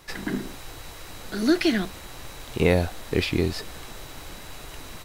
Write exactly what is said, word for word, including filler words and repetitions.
Look at him. Yeah, there she is.